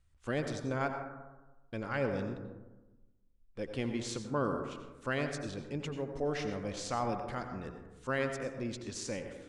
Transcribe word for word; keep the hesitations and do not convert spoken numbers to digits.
France is not an island that can be submerged. France is an integral portion of a solid continent. France, at least, is safe.